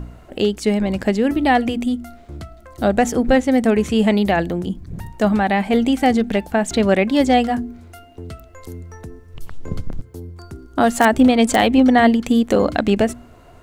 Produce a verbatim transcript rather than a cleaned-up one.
एक जो है मैंने खजूर भी डाल दी थी और बस ऊपर से मैं थोड़ी सी हनी डाल दूँगी तो हमारा हेल्दी सा जो ब्रेकफास्ट है वो रेडी हो जाएगा। और साथ ही मैंने चाय भी बना ली थी, तो अभी बस